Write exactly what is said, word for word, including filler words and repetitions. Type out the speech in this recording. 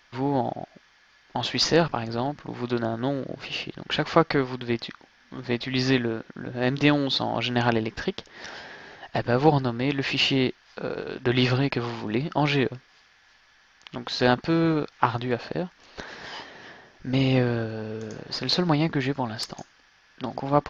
vous en, en Swissair par exemple, ou vous donnez un nom au fichier. Donc chaque fois que vous devez, devez utiliser le, le M D onze en General Electric, eh ben, vous renommez le fichier euh, de livret que vous voulez en G E. Donc c'est un peu ardu à faire, mais euh, c'est le seul moyen que j'ai pour l'instant. Donc on va